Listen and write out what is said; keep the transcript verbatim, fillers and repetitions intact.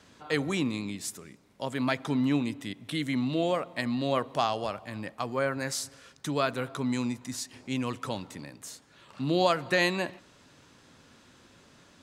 a winning history of my community, giving more and more power and awareness to other communities in all continents. More than